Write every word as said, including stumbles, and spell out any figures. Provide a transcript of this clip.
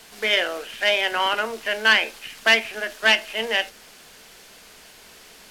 bills saying on them tonight, special attraction at